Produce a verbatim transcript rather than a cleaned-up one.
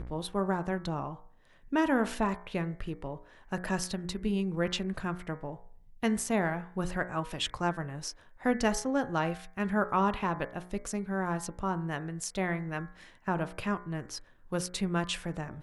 Both were rather dull, matter-of-fact young people accustomed to being rich and comfortable, and Sarah, with her elfish cleverness, her desolate life, and her odd habit of fixing her eyes upon them and staring them out of countenance, was too much for them.